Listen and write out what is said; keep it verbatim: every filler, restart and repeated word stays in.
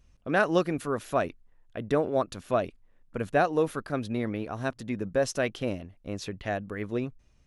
I'm not looking for a fight. I don't want to fight. But if that loafer comes near me, I'll have to do the best I can, answered Tad bravely.